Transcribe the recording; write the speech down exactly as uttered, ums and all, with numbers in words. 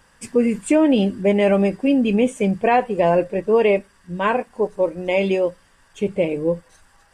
Le disposizioni vennero quindi messe in pratica dal pretore Marco Cornelio Cetego.